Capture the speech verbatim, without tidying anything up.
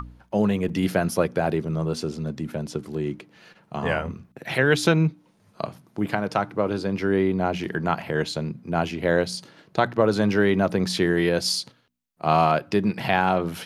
owning a defense like that, even though this isn't a defensive league. Um, yeah. Harrison, uh, we kind of talked about his injury. Najee, or not Harrison, Najee Harris talked about his injury. Nothing serious. Uh, didn't have